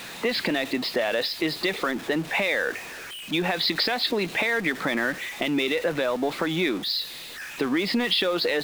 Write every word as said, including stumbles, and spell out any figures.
Disconnected status is different than paired. You have successfully paired your printer and made it available for use. The reason it shows as